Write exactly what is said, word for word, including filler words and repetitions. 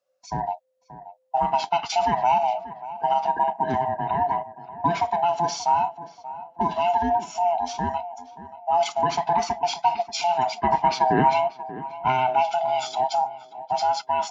Sim, sim. Com a perspectiva humana, o autogol recuperando, deixa também você olhando no fundo, sabe? Mas puxa toda essa perspectiva de pelo personagem mais feliz, gente. Às vezes